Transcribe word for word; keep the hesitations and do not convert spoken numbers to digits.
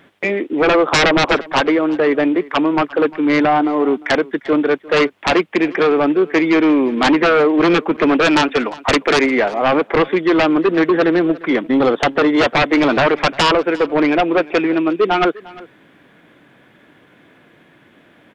இவ்வளவு காலமாக தடையொன்ற இதன்றி தமிழ் மக்களுக்கு மேலான ஒரு கருத்து சுதந்திரத்தை பறித்திருக்கிறது வந்து பெரிய ஒரு மனித உரிமை குற்றம் என்று நான் சொல்லுவேன். அடிப்படை ரீதியாக அதாவது ப்ரொசீஜர் வந்து நெடுகளுமே முக்கியம். நீங்கள் சட்ட ரீதியா பாத்தீங்கன்னா ஒரு சட்ட ஆலோசனை போனீங்கன்னா முதல் கேள்வினம் வந்து நாங்கள்